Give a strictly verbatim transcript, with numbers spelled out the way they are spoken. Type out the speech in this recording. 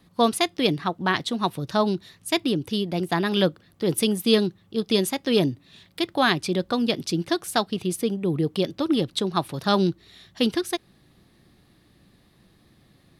gồm xét tuyển học bạ trung học phổ thông, xét điểm thi đánh giá năng lực, tuyển sinh riêng, ưu tiên xét tuyển. Kết quả chỉ được công nhận chính thức sau khi thí sinh đủ điều kiện tốt nghiệp trung học phổ thông. Hình thức xét